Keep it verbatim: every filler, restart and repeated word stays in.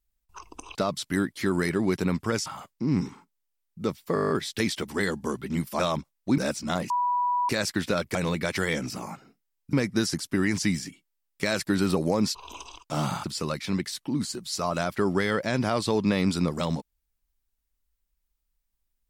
Top spirit curator with an impressive... Mmm. The first taste of rare bourbon you find. Um, we, that's nice. Caskers dot com kindly got your hands on. Make this experience easy. Caskers is a one uh, selection of exclusive, sought-after, rare, and household names in the realm of